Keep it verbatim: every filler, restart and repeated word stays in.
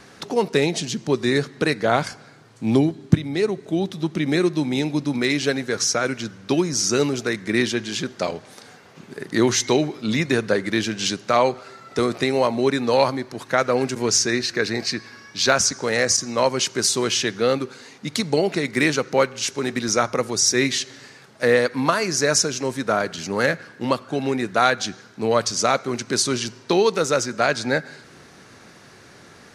Muito contente de poder pregar no primeiro culto do primeiro domingo do mês de aniversário de dois anos da Igreja Digital. Eu estou líder da Igreja Digital, então eu tenho um amor enorme por cada um de vocês, que a gente já se conhece, novas pessoas chegando, e que bom que a igreja pode disponibilizar para vocês é, mais essas novidades, não é? Uma comunidade no WhatsApp, onde pessoas de todas as idades, né,